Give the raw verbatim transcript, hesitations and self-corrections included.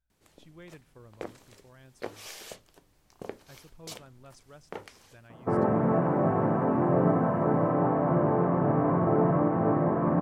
She waited for a moment before answering. I suppose I'm less restless than I used to be.